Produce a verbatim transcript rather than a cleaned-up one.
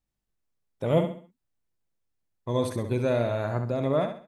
تمام. خلاص لو كده هبدأ انا بقى.